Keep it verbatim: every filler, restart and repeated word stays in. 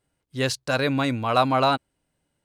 ಎಷ್ಟರೆ ಮೈ ಮಳಮಳ.